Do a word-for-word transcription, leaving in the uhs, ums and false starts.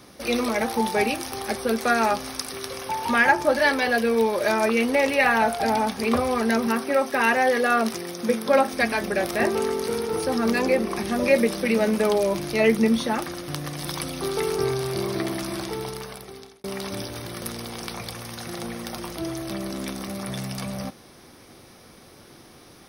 ಏನು ಮಾಡಕ್ಕೆ ಹೋಗಬೇಡಿ. ಅದು ಸ್ವಲ್ಪ ಮಾಡಕ್ಕೆ ಹೋದರೆ ಆಮೇಲೆ ಅದು ಎಣ್ಣೆಯಲ್ಲಿ ಏನೋ ನಾವು ಹಾಕಿರೋ ಖಾರ ಅದೆಲ್ಲ ಬಿಟ್ಕೊಳ್ಳೋಕೆ ಸ್ಟಾರ್ಟ್ ಆಗಿಬಿಡತ್ತೆ. ಸೊ ಹಂಗಂಗೆ ಹಾಗೆ ಬಿಟ್ಬಿಡಿ ಒಂದು ಎರಡು ನಿಮಿಷ.